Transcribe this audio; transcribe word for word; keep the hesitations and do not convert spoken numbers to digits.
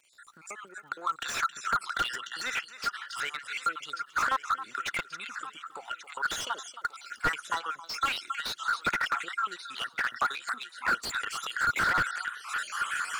They